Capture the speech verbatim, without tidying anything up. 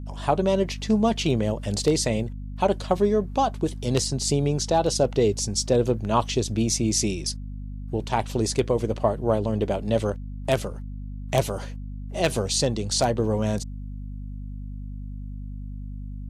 how to manage too much email and stay sane, how to cover your butt with innocent-seeming status updates instead of obnoxious B C Cs. We'll tactfully skip over the part where I learned about never, ever, ever, ever sending cyber romance.